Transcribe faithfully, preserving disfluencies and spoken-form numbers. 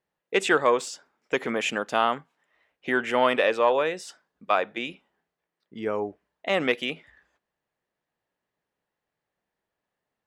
It's your host, the Commissioner Tom, here joined as always by B. Yo. And Mickey.